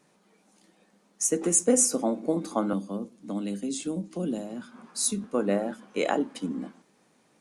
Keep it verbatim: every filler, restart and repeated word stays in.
Cette espèce se rencontre en Europe dans les régions polaires, subpolaires et alpines.